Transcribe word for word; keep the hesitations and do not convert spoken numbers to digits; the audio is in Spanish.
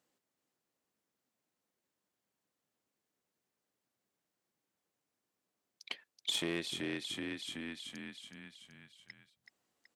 Sí, sí, sí, sí, sí, sí, sí, sí.